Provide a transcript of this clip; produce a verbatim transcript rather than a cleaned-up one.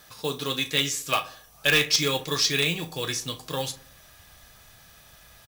Od roditeljstva. Reč je o proširenju korisnog prostora.